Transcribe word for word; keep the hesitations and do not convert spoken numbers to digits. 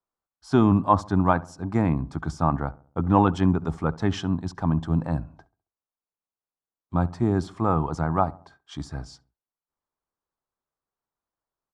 Soon, Austen writes again to Cassandra, acknowledging that the flirtation is coming to an end. "My tears flow as I write," she says.